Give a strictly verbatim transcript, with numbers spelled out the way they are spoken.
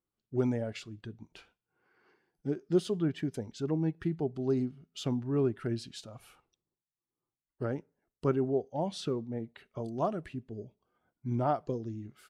when they actually didn't. This will do two things. It'll make people believe some really crazy stuff, right? But it will also make a lot of people not believe